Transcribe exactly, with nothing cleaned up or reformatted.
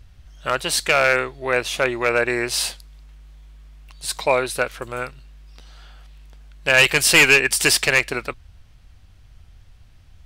And I'll just go where show you where that is. Just close that for a minute. Now you can see that it's disconnected at the